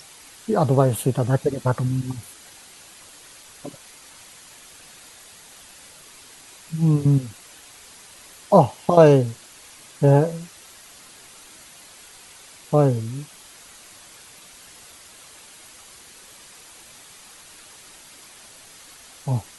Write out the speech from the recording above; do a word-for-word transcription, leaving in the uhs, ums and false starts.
アドバイスいただければと思います。うん。あ、はい。え、はい。あ、